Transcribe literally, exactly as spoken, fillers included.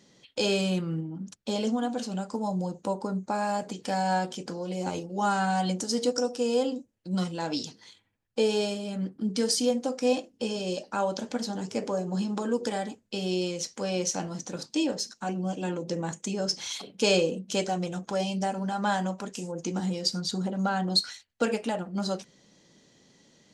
Em, él es una persona como muy poco empática, que todo le da igual, entonces yo creo que él no es la vía. Em, yo siento que eh, a otras personas que podemos involucrar es pues a nuestros tíos, a, lo- a los demás tíos que, que también nos pueden dar una mano porque en últimas ellos son sus hermanos, porque claro, nosotros